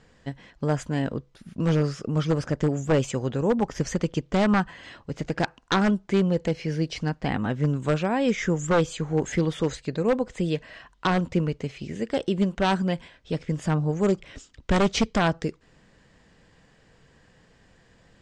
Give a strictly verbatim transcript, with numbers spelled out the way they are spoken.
Власне, от, можливо сказати, увесь його доробок – це все-таки тема, оця така антиметафізична тема. Він вважає, що весь його філософський доробок – це є антиметафізика, і він прагне, як він сам говорить, перечитати